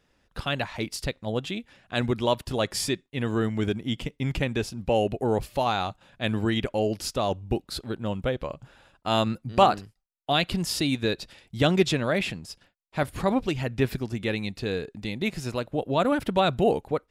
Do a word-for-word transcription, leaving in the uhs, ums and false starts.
kind of hates technology and would love to like sit in a room with an incandescent bulb or a fire and read old style books written on paper. Um, mm. But I can see that younger generations have probably had difficulty getting into D and D because it's like, what, why do I have to buy a book? What